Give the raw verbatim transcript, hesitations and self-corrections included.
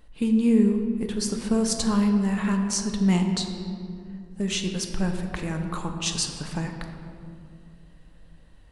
He knew it was the first time their hands had met, though she was perfectly unconscious of the fact.